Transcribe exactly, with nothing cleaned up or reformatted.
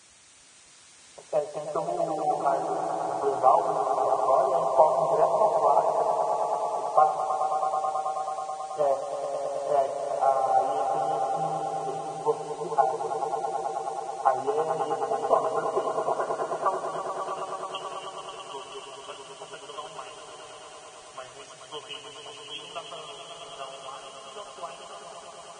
Então, os álbuns agora tocam direto na placa, tá? É, é, aí tem esse bloqueio de rádio. Aí é aí funciona, mas não tem como você fechar o vídeo. Mas nesse bloqueio não dá pra dar um ar.